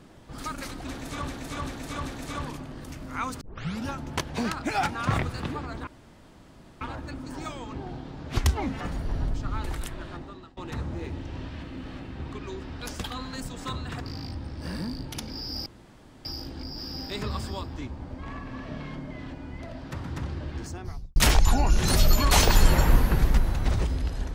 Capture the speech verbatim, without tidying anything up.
عاوز لا انا عاوز اتفرج على التلفزيون. مش عارف احنا هنضلنا هون قد ايه. كله بس خلص وصلح. ايه الاصوات دي؟ سامع